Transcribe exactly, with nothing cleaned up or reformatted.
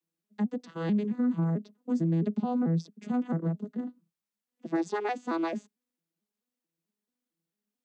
At the time, in her heart, was Amanda Palmer's Trout Heart replica. The first time I saw my